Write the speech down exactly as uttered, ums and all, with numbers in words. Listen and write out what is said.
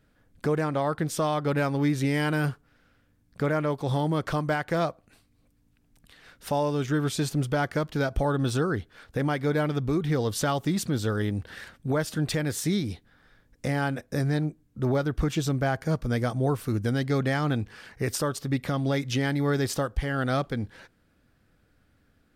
go down to Arkansas, go down to Louisiana, go down to Oklahoma, come back up. Follow those river systems back up to that part of Missouri. They might go down to the boot hill of southeast Missouri and western Tennessee. And and then the weather pushes them back up and they got more food. Then they go down and it starts to become late January. They start pairing up and